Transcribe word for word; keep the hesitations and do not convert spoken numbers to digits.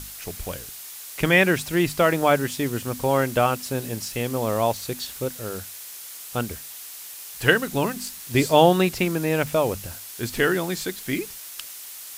actual players. Commanders' three starting wide receivers, McLaurin, Dotson, and Samuel, are all six foot or under. Terry McLaurin's the only team in the N F L with that. Is Terry only six feet?